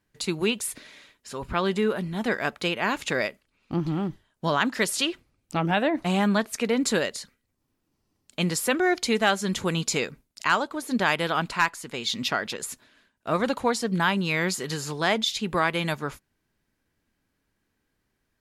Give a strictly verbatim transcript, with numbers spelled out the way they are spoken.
two weeks. So we'll probably do another update after it. Mm-hmm. Well, I'm Christy. I'm Heather. And let's get into it. In December of two thousand twenty-two, Alec was indicted on tax evasion charges. Over the course of nine years, it is alleged he brought in over